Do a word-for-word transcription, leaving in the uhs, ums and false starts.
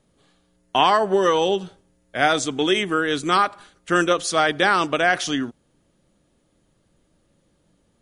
Our world, as a believer, is not turned upside down, but actually